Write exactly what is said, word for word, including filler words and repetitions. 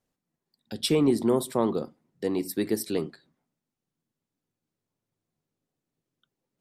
A chain is no stronger than its weakest link.